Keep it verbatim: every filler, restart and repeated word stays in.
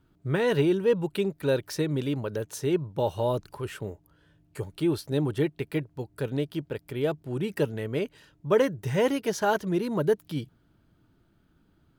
मैं railway booking clerk से मिली मदद से बहुत खुश हूँ क्योंकि उसने मुझे टिकट बुक करने की प्रक्रिया पूरी करने में बड़े धैर्य के साथ मेरी मदद की।